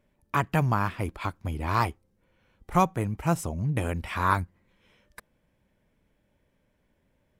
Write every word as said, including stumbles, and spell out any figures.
อาตมาให้พักไม่ได้เพราะเป็นพระสงฆ์เดินทาง